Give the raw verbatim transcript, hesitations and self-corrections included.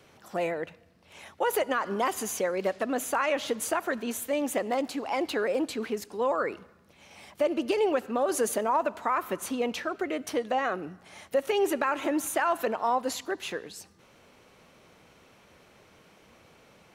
declared, "Was it not necessary that the Messiah should suffer these things and then to enter into his glory?" Then, beginning with Moses and all the prophets, he interpreted to them the things about himself in all the scriptures.